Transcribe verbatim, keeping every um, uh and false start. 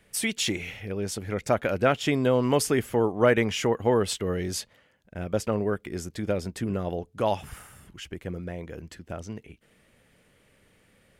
Tsuichi, alias of Hirotaka Adachi, known mostly for writing short horror stories. Uh, best known work is the two thousand two novel Goth, which became a manga in two thousand eight.